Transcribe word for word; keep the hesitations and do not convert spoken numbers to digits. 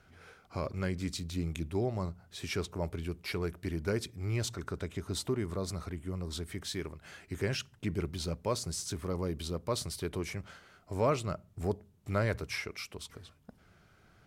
найдите деньги дома, сейчас к вам придет человек передать. Несколько таких историй в разных регионах зафиксировано. И, конечно, кибербезопасность, цифровая безопасность, это очень важно. Вот на этот счет что сказать?